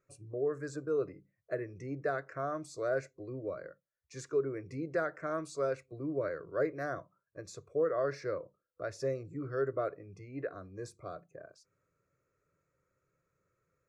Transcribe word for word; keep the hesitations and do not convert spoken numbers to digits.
more visibility at Indeed.com slash Blue Wire. Just go to Indeed.com slash Blue Wire right now and support our show by saying you heard about Indeed on this podcast.